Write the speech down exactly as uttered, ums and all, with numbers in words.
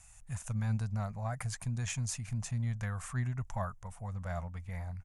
If the men did not like his conditions, he continued, they were free to depart before the battle began.